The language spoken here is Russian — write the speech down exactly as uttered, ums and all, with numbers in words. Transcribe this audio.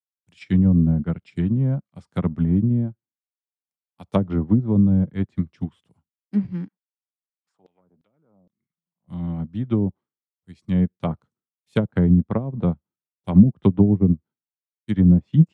причиненное огорчение, оскорбление, а также вызванное этим чувство. Мгм. Словарь Даля а, обиду поясняет так. Всякая неправда тому, кто должен переносить